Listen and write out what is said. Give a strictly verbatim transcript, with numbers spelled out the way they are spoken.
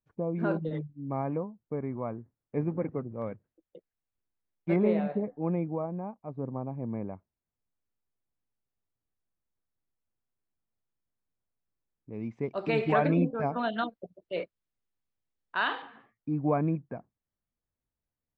Está bien Ok, malo, pero igual. Es súper corto. A ver. ¿Qué ok, le a ver. dice una iguana a su hermana gemela? Le dice Ok, creo que tiene que ver iguanita, con el nombre. porque- ¿Ah? iguanita.